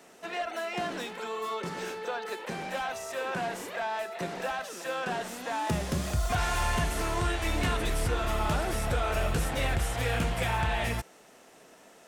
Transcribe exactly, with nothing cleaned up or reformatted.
Наверное, найдут, только когда все растает, когда все растает. Поцелуй меня в лицо, здорово снег сверкает.